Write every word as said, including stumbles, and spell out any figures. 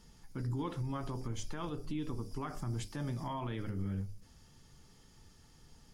It guod moat op 'e stelde tiid op it plak fan bestimming ôflevere wurde.